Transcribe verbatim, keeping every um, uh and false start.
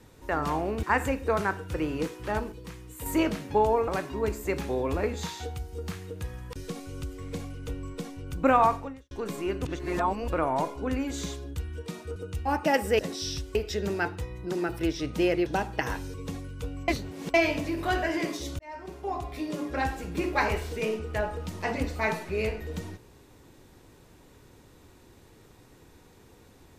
Então, azeitona preta, cebola, duas cebolas, brócolis cozido, estilhar brócolis, coloque azeite numa, numa frigideira e batata. Gente, enquanto a gente espera um pouquinho para seguir com a receita, a gente faz o quê?